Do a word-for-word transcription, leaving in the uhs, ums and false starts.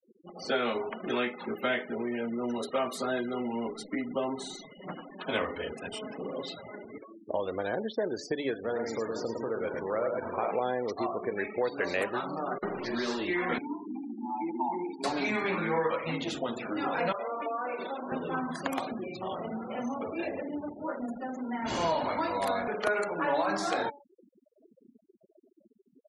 So, you like the fact that we have no more stop signs, no more speed bumps? I never pay attention to those. Alderman, I understand the city is running sort of some sort of a drug hotline where people can report their neighbors. Really? Hearing your opinion just went through. No, I know. Oh my God! Nonsense.